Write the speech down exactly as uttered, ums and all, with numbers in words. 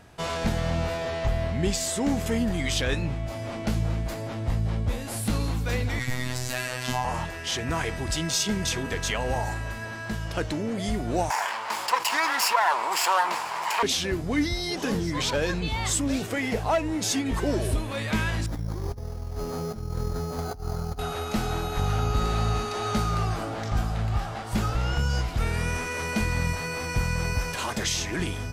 Miss 苏菲女神。Miss 苏菲女神。她是奈布金星球的骄傲，她独一无二，她天下无双。她是唯一的女神，苏菲安心库。 实力